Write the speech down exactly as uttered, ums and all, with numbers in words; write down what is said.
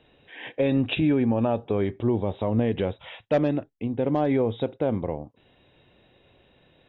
En ĉiuj monatoj pluvas aŭ neĝas, tamen inter majo-septembro